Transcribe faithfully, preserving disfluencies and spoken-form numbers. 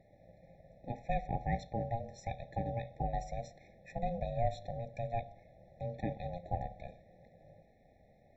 The fifth of responding to set economic policies shouldn't be used to mitigate income inequality.